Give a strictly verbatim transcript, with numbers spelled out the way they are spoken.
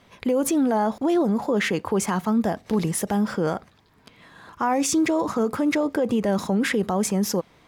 流进了威文霍水库下方的布里斯班河。而新州和昆州各地的洪水保险所